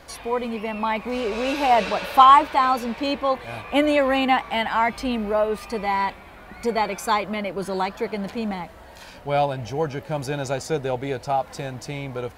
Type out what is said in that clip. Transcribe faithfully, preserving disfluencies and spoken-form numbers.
Sporting event, Mike, we, we had, what, five thousand people yeah. in the arena, and our team rose to that, to that excitement. It was electric in the P MAC. Well, and Georgia comes in, as I said, they'll be a top ten team, but of